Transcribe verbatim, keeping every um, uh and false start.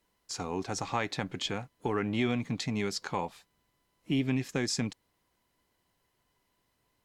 household has a high temperature or a new and continuous cough, even if those symptoms